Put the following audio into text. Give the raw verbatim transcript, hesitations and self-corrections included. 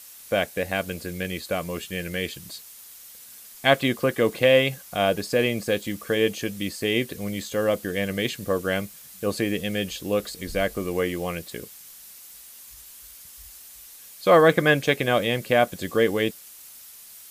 effect that happens in many stop-motion animations. After you click OK, uh, the settings that you've created should be saved, and when you start up your animation program, you'll see the image looks exactly the way you want it to. So I recommend checking out AMCAP. It's a great way